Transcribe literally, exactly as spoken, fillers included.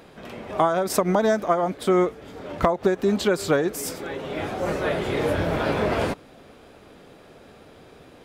I have some money and I want to calculate the interest rates.